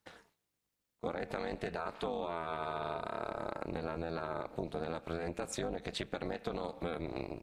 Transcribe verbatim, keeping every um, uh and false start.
correttamente dato a, nella, nella, appunto, nella presentazione, che ci permettono ehm,